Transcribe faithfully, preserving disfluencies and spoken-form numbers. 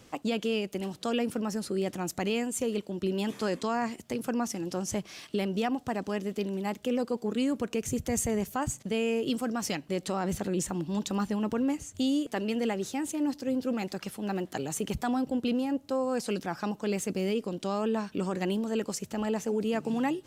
ya que tenemos toda la información subida a transparencia y el cumplimiento de toda esta información. Entonces, la enviamos para poder determinar qué es lo que ha ocurrido y por qué existe ese desfase de información. De hecho, a veces realizamos mucho más de uno por mes y también de la vigencia de nuestros instrumentos, que es fundamental. Así que estamos en cumplimiento, eso lo trabajamos con el S P D y con todos los organismos del ecosistema de la seguridad comunal